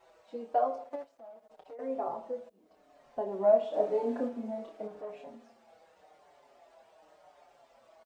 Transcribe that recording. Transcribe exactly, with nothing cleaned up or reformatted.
She felt herself carried off her feet by the rush of incoherent impressions.